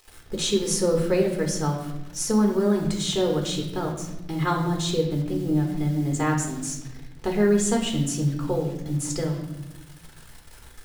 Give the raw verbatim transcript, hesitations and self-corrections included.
But she was so afraid of herself, so unwilling to show what she felt and how much she had been thinking of him in his absence, that her reception seemed cold and still.